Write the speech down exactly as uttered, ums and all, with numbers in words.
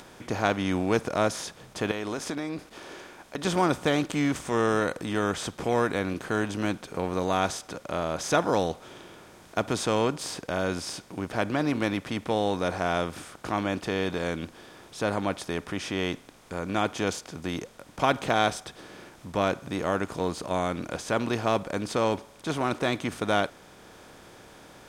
to have you with us today listening. I just want to thank you for your support and encouragement over the last uh, several episodes, as we've had many, many people that have commented and said how much they appreciate uh, not just the podcast, but the articles on Assembly Hub. And so just want to thank you for that.